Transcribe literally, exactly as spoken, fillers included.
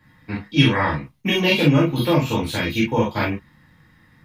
อิหร่าน หนึ่งในจำนวนผู้ต้องสงสัยที่พัวพัน